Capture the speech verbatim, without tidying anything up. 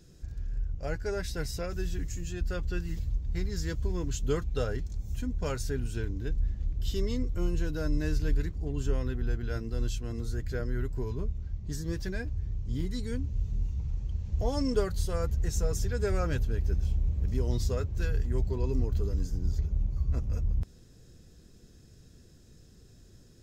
Arkadaşlar sadece üçüncü etapta değil, henüz yapılmamış dört dahil tüm parsel üzerinde kimin önceden nezle grip olacağını bile bilen danışmanınız Ekrem Yörükoğlu hizmetine yedi gün on dört saat esasıyla devam etmektedir. Bir on saatte yok olalım ortadan izninizle.